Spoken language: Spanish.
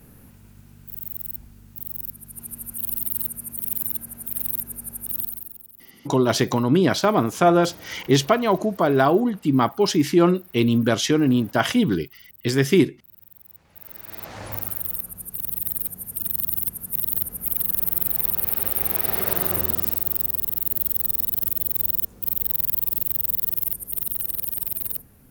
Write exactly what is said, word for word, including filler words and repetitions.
Con las economías avanzadas, España ocupa la última posición en inversión en intangible, es decir,